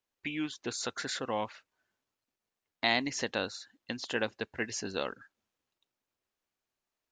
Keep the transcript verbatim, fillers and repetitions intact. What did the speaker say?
Pius the successor of Anicetus instead of the predecessor.